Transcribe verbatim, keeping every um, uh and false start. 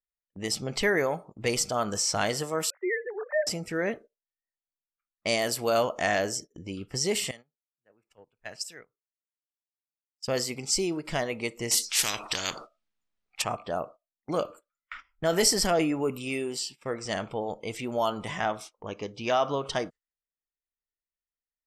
this material based on the size of our sphere that we're passing through it, as well as the position that we've told to pass through. So as you can see, we kind of get this chopped up, chopped out look. Now this is how you would use, for example, if you wanted to have like a Diablo type